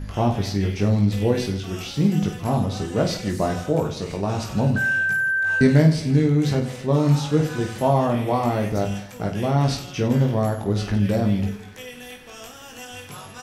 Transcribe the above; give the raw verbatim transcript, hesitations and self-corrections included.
prophecy of Joan's voices which seemed to promise a rescue by force at the last moment. The immense news had flown swiftly far and wide that at last Joan of Arc was condemned.